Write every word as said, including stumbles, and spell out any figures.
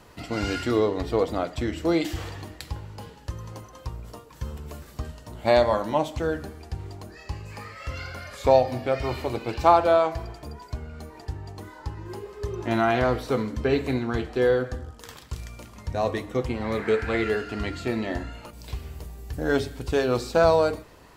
between the two of them so it's not too sweet. Have our mustard, salt and pepper for the patata, and I have some bacon right there that I'll be cooking a little bit later to mix in there. Here's a potato salad.